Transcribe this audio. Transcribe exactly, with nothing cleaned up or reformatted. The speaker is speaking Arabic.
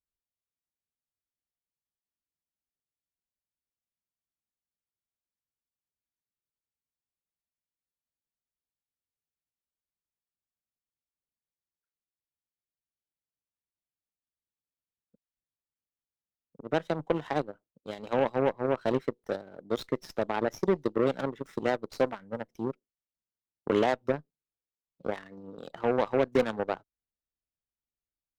بيعرف يعمل كل حاجة، يعني هو هو هو خليفة آه، بوسكيتس. طب على سيرة دي بروين، أنا بشوف في لاعب اتصاب عندنا كتير، واللاعب ده يعني هو هو الدينامو بقى.